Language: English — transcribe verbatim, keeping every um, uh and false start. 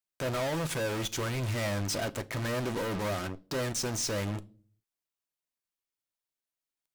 Then all the fairies, joining hands at the command of Oberon, dance and sing,